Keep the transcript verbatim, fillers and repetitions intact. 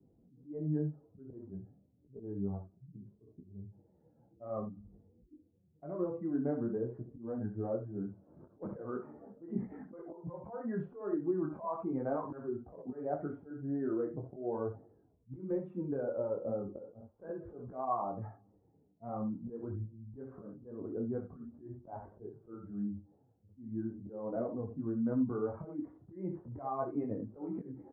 Be in here. Really good. There you are. Um, I don't know if you remember this, if you were under drugs or whatever, but, you, but, but part of your story, we were talking, and I don't remember if it was right after surgery or right before, you mentioned a, a, a sense of God um, that was different. You know, you had a pretty serious back surgery a few years ago, and I don't know if you remember how you experienced God in it. So we can